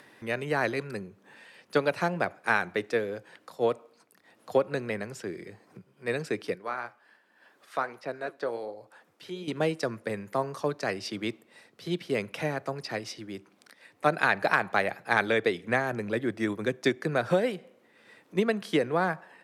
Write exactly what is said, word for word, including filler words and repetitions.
เงี้ยนิยายเล่มหนึ่งจนกระทั่งแบบอ่านไปเจอโค้ดโค้ดหนึ่งในหนังสือในหนังสือเขียนว่าฟังฉันนะโจพี่ไม่จำเป็นต้องเข้าใจชีวิตพี่เพียงแค่ต้องใช้ชีวิตตอนอ่านก็อ่านไปอ่ะอ่านเลยไปอีกหน้าหนึ่งแล้วอยู่ดีมันก็จึกขึ้นมาเฮ้ยนี่มันเขียนว่า